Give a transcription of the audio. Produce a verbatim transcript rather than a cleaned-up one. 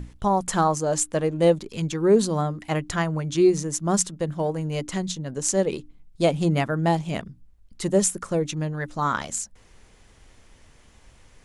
Paul tells us that he lived in Jerusalem at a time when Jesus must have been holding the attention of the city, yet he never met him. To this the clergyman replies,